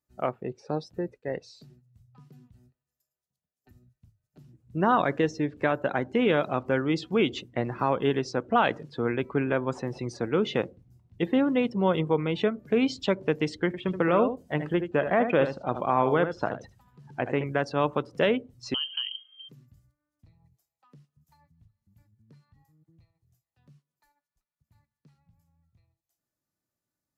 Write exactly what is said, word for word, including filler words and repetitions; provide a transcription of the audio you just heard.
of exhausted gas. Now I guess you've got the idea of the reed switch and how it is applied to a liquid level sensing solution. If you need more information, please check the description below and click the address of our website. I think that's all for today. See